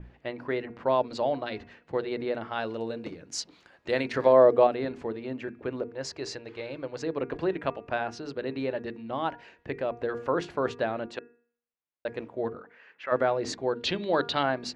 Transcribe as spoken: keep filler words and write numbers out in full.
and created problems all night for the Indiana High Little Indians. Danny Trevorrow got in for the injured Quinn Lipniscus in the game and was able to complete a couple passes, but Indiana did not pick up their first first down until the second quarter. Char Valley scored two more times